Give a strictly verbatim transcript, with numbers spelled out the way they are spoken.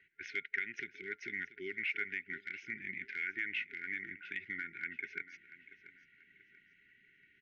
Es wird ganze Kreuzung mit bodenständigen Rassen in Italien, Spanien und Griechenland eingesetzt.